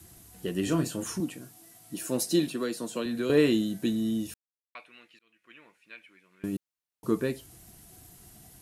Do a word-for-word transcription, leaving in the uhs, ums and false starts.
Il y a des gens, ils sont fous, tu vois. Ils font style, tu vois, ils sont sur l'île de Ré, et ils payent à tout le monde qu'ils ont du pognon, au final, tu vois, ils ont eu copec.